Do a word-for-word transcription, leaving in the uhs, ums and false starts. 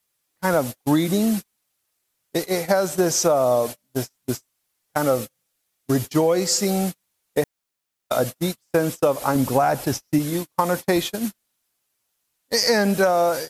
kind of greeting. It, it has this, uh, this this kind of rejoicing, it has a deep sense of "I'm glad to see you" connotation. And uh,